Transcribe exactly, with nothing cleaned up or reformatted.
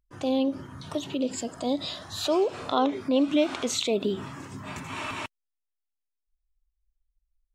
हैं, कुछ भी लिख सकते हैं। So our name plate is ready.